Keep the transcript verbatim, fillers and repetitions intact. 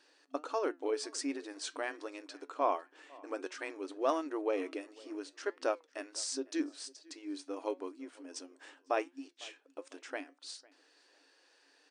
A colored boy succeeded in scrambling into the car, and when the train was well underway again, he was tripped up and seduced, to use the hobo euphemism, by each of the tramps.